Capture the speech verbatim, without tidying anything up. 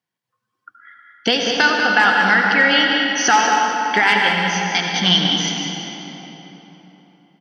They spoke about Mercury, salt, dragons, and kings.